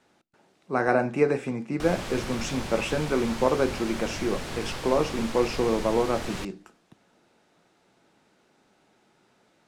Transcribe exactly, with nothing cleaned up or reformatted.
La garantia definitiva és d'un cinc per cent de l'import d'adjudicació, exclòs l'impost sobre el valor afegit.